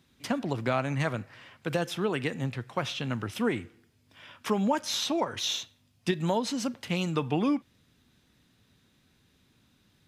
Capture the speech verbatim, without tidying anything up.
temple of God in heaven. But that's really getting into question number three. From what source did Moses obtain the blueprint